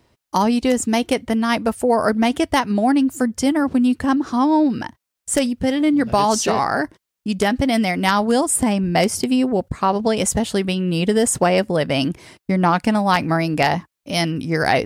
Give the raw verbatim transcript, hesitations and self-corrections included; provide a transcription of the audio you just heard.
All you do is make it the night before or make it that morning for dinner when you come home. So you put it in your Let ball jar. You dump it in there. Now, I will say most of you will probably, especially being new to this way of living, you're not going to like moringa in your oats.